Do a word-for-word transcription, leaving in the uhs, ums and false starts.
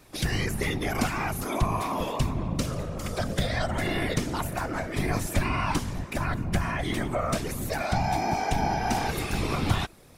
Жизни ни разу. Кто первый остановился, когда его несет.